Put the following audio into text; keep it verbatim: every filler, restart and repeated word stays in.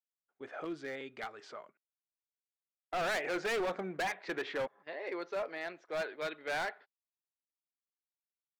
with Jose Galison. All right, Jose, welcome back to the show. Hey, what's up, man? It's glad glad to be back.